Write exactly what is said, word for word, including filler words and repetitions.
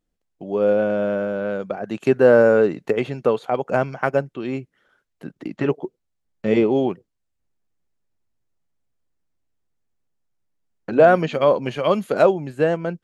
وبعد كده تعيش انت واصحابك. اهم حاجه انتوا ايه، ت- تقتلوا ك- ايه قول. لا مش ع... مش عنف قوي، مش زي ما انت